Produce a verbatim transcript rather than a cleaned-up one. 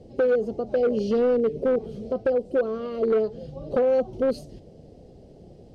limpeza, papel higiênico, papel toalha, copos.